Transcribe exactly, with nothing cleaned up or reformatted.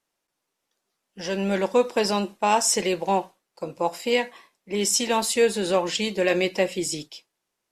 Je ne me le représente pas célébrant, comme Porphyre, les silencieuses orgies de la métaphysique.